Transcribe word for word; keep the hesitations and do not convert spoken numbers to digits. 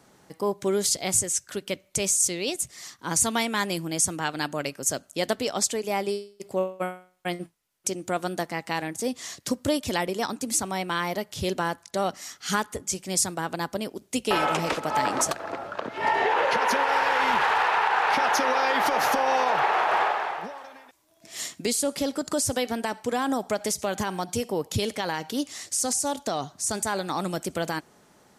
को पुरुष SS cricket test series समयमा नै हुने सम्भावना बढेको छ। यद्यपि अस्ट्रेलियाली क्वारेन्टाइन प्रबन्धका कारण चाहिँ थुप्रै खेलाडीले अन्तिम समयमा आएर खेलबाट हात झिक्ने सम्भावना पनि उत्तिकै रहेको बताइन्छ। विश्व खेलकुदको सबैभन्दा पुरानो प्रतिस्पर्धा मध्येको खेलका लागि सशर्त सञ्चालन अनुमति प्रदान